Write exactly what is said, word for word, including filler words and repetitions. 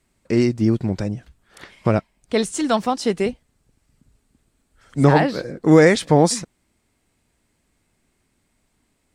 et des hautes montagnes. Voilà. Quel style d'enfant tu étais ? Non, euh, ouais, je pense.